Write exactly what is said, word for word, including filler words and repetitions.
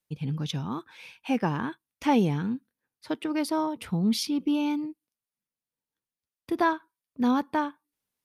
되는 거죠. 해가 太阳 서쪽에서 종시비엔 뜨다, 나왔다.